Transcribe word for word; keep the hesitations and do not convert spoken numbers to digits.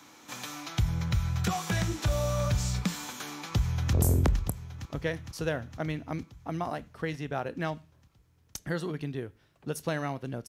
Okay, so there. I mean, I'm I'm not like crazy about it. Now, here's what we can do. Let's play around with the notes.